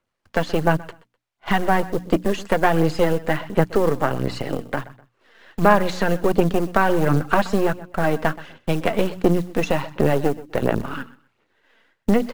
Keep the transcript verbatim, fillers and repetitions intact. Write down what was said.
Hän vaikutti ystävälliseltä ja turvalliselta. Baarissa oli kuitenkin paljon asiakkaita, enkä ehtinyt pysähtyä juttelemaan. Nyt